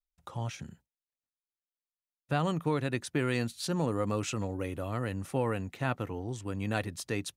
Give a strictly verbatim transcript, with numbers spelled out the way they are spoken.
caution. Valancourt had experienced similar emotional radar in foreign capitals when United States